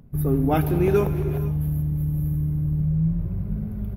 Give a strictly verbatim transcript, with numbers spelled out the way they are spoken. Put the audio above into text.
So watch the needle.